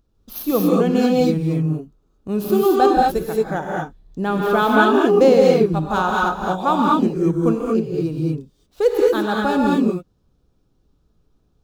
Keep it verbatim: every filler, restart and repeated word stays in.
si omuno na yenu nsunu bɛpɛse kakra na mframa no be papa ɔham ndurukun ebien fiti anapa nu